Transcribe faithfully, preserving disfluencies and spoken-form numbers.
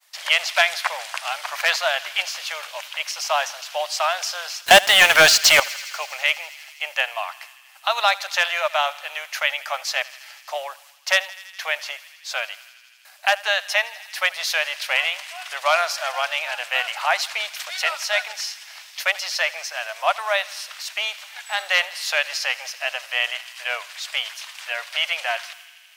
Jens Bangsbo. I'm professor at the Institute of Exercise and Sports Sciences at the University of Copenhagen in Denmark. I would like to tell you about a new training concept called ten twenty thirty. At the ten twenty thirty training, the runners are running at a very high speed for ten seconds, twenty seconds at a moderate speed, and then thirty seconds at a very low speed. They're repeating that